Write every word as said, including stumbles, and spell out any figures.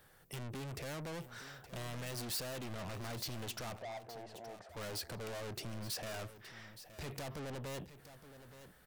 in being terrible. Um, as you said, you know, like my team has dropped off, whereas a couple of other teams have picked up a little bit.